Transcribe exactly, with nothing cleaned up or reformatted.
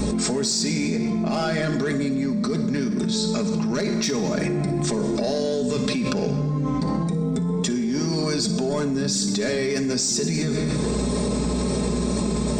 For see, I am bringing you good news of great joy for all the people. To you is born this day in the city of